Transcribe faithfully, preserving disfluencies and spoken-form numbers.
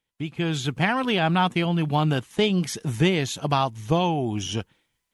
because apparently I'm not the only one that thinks this about those